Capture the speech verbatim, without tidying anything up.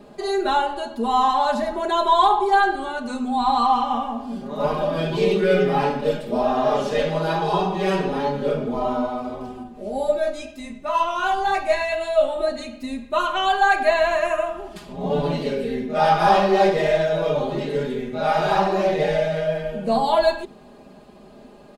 Du mal de toi, j'ai mon amant bien loin de moi. Quand on me dit le mal de toi, j'ai mon amant bien loin de moi. On me dit que tu pars à la guerre, on me dit que tu pars à la guerre. On dit que tu pars à la guerre, on dit que tu pars à la guerre. Dans le